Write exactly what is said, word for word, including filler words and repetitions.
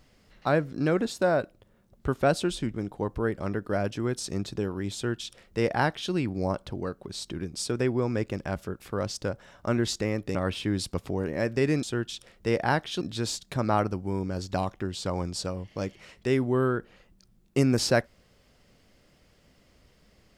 I've noticed that professors who incorporate undergraduates into their research, they actually want to work with students, so they will make an effort for us to understand things in our shoes before. They didn't search, they actually just come out of the womb as Doctor So-and-so. Like, they were in the sec